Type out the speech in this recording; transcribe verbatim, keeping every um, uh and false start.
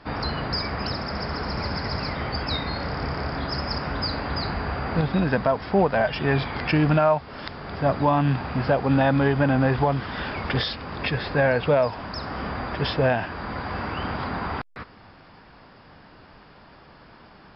I think there's about four there actually. There's juvenile, there's that one, there's that one there moving, and there's one just just there as well. Just there.